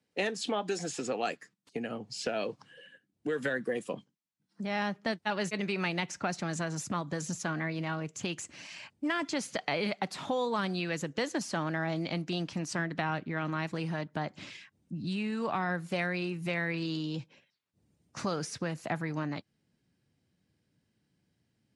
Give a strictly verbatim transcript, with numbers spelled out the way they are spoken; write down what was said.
and small businesses alike, you know, so we're very grateful. Yeah, that, that was going to be my next question was, as a small business owner, you know, it takes not just a, a toll on you as a business owner and, and being concerned about your own livelihood, but you are very, very close with everyone that